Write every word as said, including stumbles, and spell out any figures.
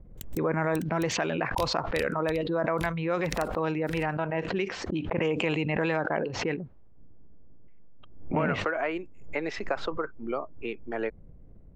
y bueno, no, no le salen las cosas, pero no le voy a ayudar a un amigo que está todo el día mirando Netflix y cree que el dinero le va a caer del cielo. Bueno, eh. pero ahí, en ese caso, por ejemplo, eh, me alegro